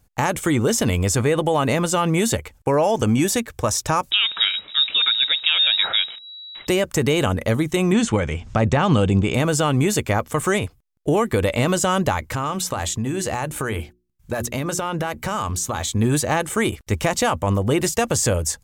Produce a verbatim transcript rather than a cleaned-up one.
Ad-free listening is available on Amazon Music for all the music plus top... Stay up to date on everything newsworthy by downloading the Amazon Music app for free or go to amazon.com slash news ad free. That's amazon.com slash news ad free to catch up on the latest episodes